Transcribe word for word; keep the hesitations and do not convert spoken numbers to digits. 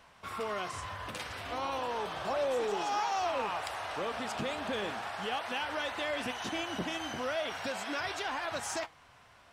for us. Oh, oh. oh. Broke his kingpin. Yep, that right there is a kingpin break. Does Nyjah have a second?